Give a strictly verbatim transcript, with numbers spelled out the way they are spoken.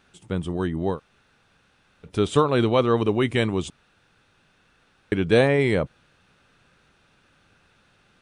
Depends on where you were. But uh, certainly the weather over the weekend was today. Uh,